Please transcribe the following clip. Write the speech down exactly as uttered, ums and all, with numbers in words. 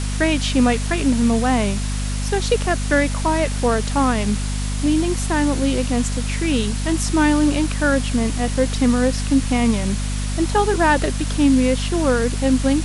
afraid she might frighten him away, so she kept very quiet for a time, leaning silently against a tree and smiling encouragement at her timorous companion, until the rabbit became reassured and blinked